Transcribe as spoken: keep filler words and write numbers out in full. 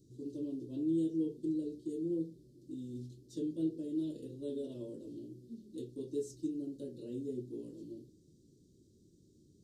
కొంతమంది వన్ ఇయర్లో పిల్లలకి ఏమో ఈ చెంపల పైన ఎర్రగా రావడము, లేకపోతే స్కిన్ అంతా డ్రై అయిపోవడము,